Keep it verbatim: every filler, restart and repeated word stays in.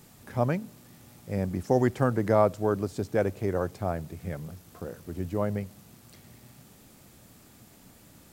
coming. And before we turn to God's Word, let's just dedicate our time to Him in prayer. Would you join me?